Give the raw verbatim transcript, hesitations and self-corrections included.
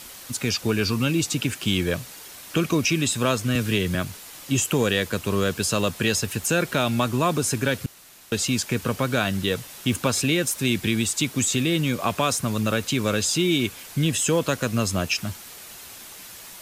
в школе журналистики в Киеве. Только учились в разное время. История, которую описала пресс-офицерка, могла бы сыграть в российской пропаганде и впоследствии привести к усилению опасного нарратива России. Не все так однозначно.